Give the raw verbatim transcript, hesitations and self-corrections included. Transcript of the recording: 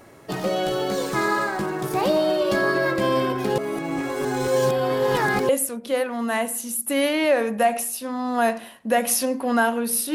Auxquelles on a assisté, euh, d'actions euh, d'actions qu'on a reçues.